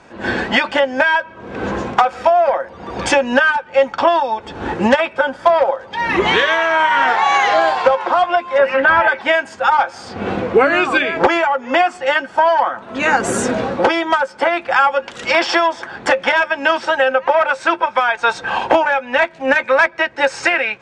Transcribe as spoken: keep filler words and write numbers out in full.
You cannot afford to not include Nathan Ford. Yeah. The public is not against us. Where is he? We are misinformed. Yes. We must take our issues to Gavin Newsom and the Board of Supervisors who have ne neglected this city